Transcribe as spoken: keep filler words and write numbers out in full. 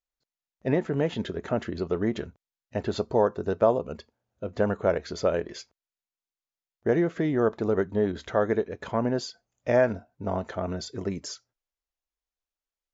and information to the countries of the region and to support the development of democratic societies. Radio Free Europe delivered news targeted at communist and non-communist elites.